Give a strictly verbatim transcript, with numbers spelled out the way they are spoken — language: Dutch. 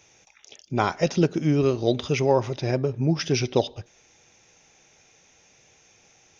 Na ettelijke uren rondgezworven te hebben, moesten ze toch bekennen